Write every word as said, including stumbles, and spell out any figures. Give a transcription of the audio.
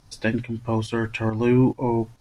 Then composer Turlough Ó